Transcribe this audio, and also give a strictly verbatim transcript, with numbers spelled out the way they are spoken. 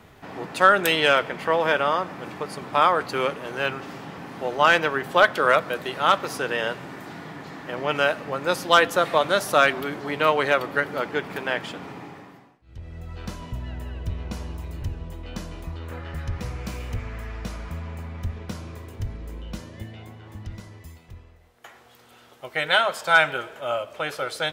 We'll turn the uh, control head on and put some power to it, and then we'll line the reflector up at the opposite end. And when that when this lights up on this side, we, we know we have a, great, a good connection. Okay, now it's time to uh, place our sensor.